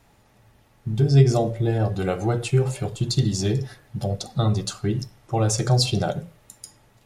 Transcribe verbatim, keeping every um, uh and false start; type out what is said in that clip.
Deux exemplaires de la voiture furent utilisés, dont un détruit, pour la séquence finale.